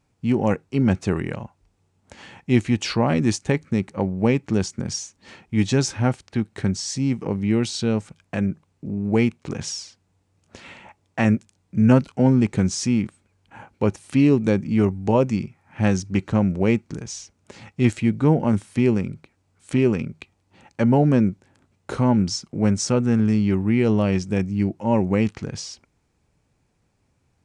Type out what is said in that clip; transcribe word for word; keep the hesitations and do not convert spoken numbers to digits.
you are immaterial. If you try this technique of weightlessness, you just have to conceive of yourself and weightless. And not only conceive, but feel that your body has become weightless. If you go on feeling, feeling, a moment comes when suddenly you realize that you are weightless.